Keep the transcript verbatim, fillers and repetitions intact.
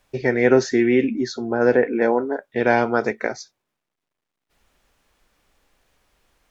Ingeniero civil y su madre, Leona, era ama de casa.